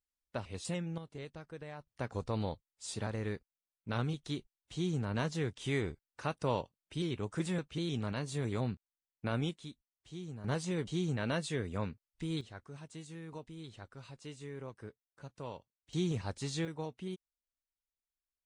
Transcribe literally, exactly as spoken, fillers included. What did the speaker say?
たヘシェンの邸宅であったことも知られる。並木 ピーななじゅうきゅう、加藤 ピーろくじゅう、ピーななじゅうよん。並木 ピーななじゅう、ピーななじゅうよん、ピーひゃくはちじゅうご、ピーひゃくはちじゅうろく、加藤 ピーはちじゅうご、ピー